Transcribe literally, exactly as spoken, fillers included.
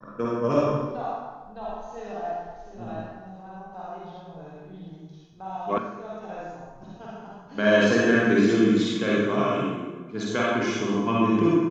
Donc voilà. Non, non, c'est vrai, c'est vrai. On a vraiment parlé de gens euh, uniques. Bah, Ouais. c'était intéressant. Ben, ça a été un plaisir de discuter avec toi et j'espère que je te reprends bientôt.